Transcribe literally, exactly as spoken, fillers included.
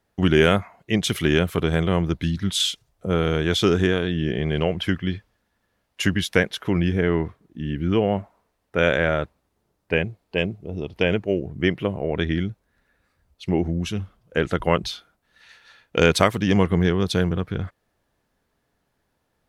vi lærer indtil flere, for det handler om The Beatles. Uh, jeg sidder her i en enormt hyggelig, typisk dansk kolonihave i Hvidovre. Der er Dan, Dan, hvad hedder det, Dannebro, vimpler over det hele. Små huse, alt er grønt. Uh, tak fordi jeg måtte komme herud og tale med dig, Per.